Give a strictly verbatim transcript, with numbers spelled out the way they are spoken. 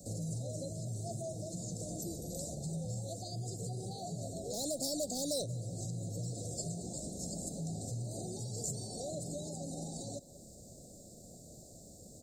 Thale Thale Thale